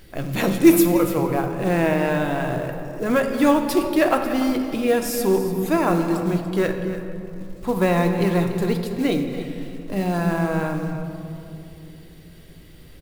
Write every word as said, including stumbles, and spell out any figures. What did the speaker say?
En väldigt svår fråga. Eh, men jag tycker att vi är så väldigt mycket på väg i rätt riktning. Eh,